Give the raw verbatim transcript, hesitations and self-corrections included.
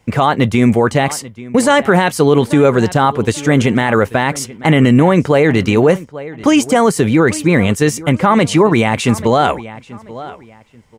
Caught in a Doom vortex? Was I perhaps a little too over the top with the stringent matter of facts and an annoying player to deal with? Please tell us of your experiences and comment your reactions below.